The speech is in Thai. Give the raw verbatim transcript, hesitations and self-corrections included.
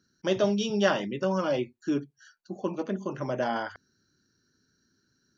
ไม่ต้องยิ่งใหญ่ไม่ต้องอะไรคือทุกคนก็เป็นคนธรรมดา